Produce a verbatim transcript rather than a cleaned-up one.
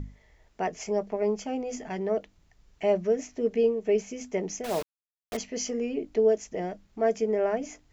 But Singaporean Chinese are not averse to being racist themselves, especially towards the marginalized